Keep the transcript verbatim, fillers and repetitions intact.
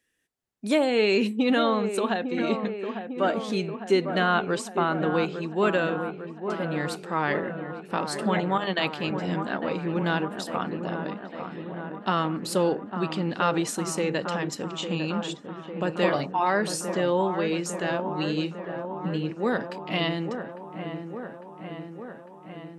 Yay, you know, I'm so happy. But he did not respond the way he would have ten years prior. If I was twenty-one and I came to him that way, he would not have responded that way. Um, so we can obviously say that times have changed, but there are still ways that we need work. And